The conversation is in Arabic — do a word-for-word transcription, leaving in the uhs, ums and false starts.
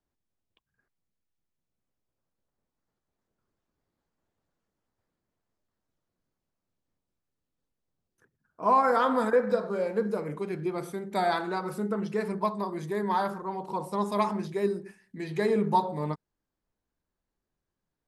اه يا عم، هنبدا ب... نبدا بالكتب دي. بس انت يعني، لا بس انت مش جاي في البطنه ومش جاي معايا في الرمد خالص. انا صراحه مش جاي ال- مش جاي البطنه انا.